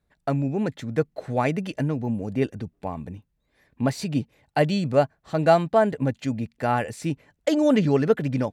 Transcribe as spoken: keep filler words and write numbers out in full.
ꯑꯃꯨꯕ ꯃꯆꯨꯗ ꯈ꯭ꯋꯥꯏꯗꯒꯤ ꯑꯅꯧꯕ ꯃꯣꯗꯦꯜ ꯑꯗꯨ ꯄꯥꯝꯕꯅꯤ꯫ ꯃꯁꯤꯒꯤ ꯑꯔꯤꯕ ꯍꯪꯒꯥꯝꯄꯥꯜ ꯃꯆꯨꯒꯤ ꯀꯥꯔ ꯑꯁꯤ ꯑꯩꯉꯣꯟꯗ ꯌꯣꯜꯂꯤꯕ ꯀꯔꯤꯒꯤꯅꯣ?